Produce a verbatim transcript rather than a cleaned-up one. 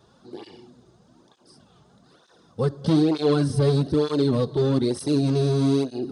والتين والزيتون وطور سينين